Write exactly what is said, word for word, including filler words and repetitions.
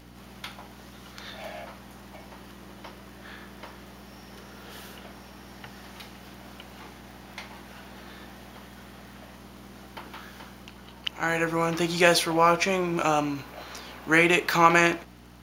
Alright everyone, thank you guys for watching. Um, rate it, comment.